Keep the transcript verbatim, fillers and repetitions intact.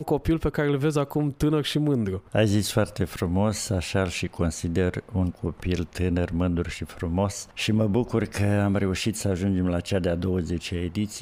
copil pe care îl vezi acum tânăr și mândru. Ai zis foarte frumos, așa și consider un copil tânăr, mândru și frumos și mă bucur că am reușit să ajungem la cea de-a douăzecea ediție